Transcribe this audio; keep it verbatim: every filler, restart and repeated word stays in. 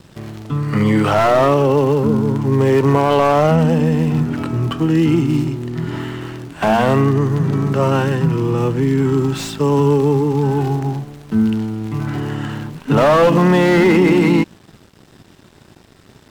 You have made my life complete, and I love you so. Love me.